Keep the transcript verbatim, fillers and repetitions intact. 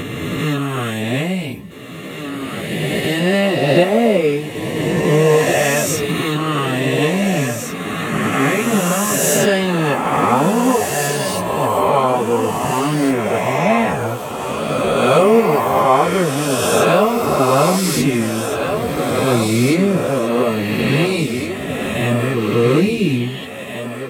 Hey. Hey. Yes. Yes. I'm not saying that all Father on your behalf. Oh, the Father himself loves you. For you and me. And believe.